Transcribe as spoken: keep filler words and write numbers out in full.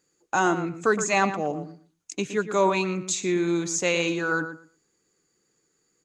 Um, for example, if you're going to say you're